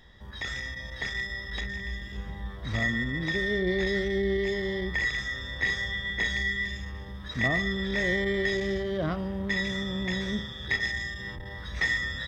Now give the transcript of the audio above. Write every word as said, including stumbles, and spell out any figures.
Bande, Bande Hang